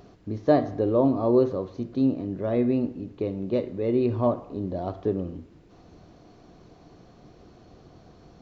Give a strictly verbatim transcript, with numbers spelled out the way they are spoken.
besides the long hours of sitting and driving it can get very hot in the afternoon